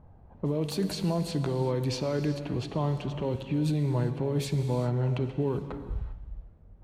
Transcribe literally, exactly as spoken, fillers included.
About six months ago, I decided it was time to start using my voice environment at work.